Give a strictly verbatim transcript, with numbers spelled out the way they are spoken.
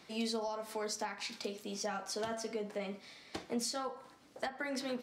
use a lot of force to actually take these out, so that's a good thing. And so that brings me